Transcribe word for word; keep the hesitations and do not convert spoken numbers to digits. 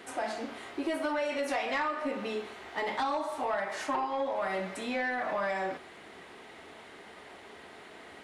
question, because the way it is right now, it could be an elf or a troll or a deer or a